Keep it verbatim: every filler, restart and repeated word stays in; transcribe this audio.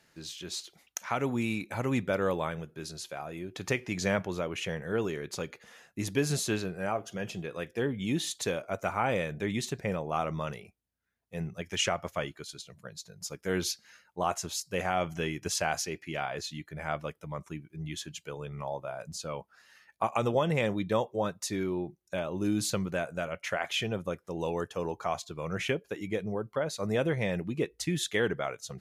is just how do we how do we better align with business value? To take the examples I was sharing earlier, it's like these businesses, and Alex mentioned it, like they're used to, at the high end, they're used to paying a lot of money in like the Shopify ecosystem, for instance. Like there's lots of, they have the the SaaS A P Is, so you can have like the monthly and usage billing and all that. And so uh, on the one hand, we don't want to uh, lose some of that that attraction of like the lower total cost of ownership that you get in WordPress. On the other hand, we get too scared about it sometimes.